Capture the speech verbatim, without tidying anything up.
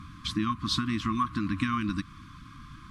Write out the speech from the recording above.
The opposite, he's reluctant to go into the